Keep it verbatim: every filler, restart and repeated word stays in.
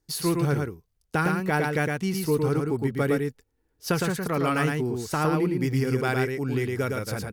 स्रोतहरू ताङकालका ती स्रोतहरूको विपरीत सशस्त्र लडाइँको साओलिन विधिहरूबारे उल्लेख गर्दछन्।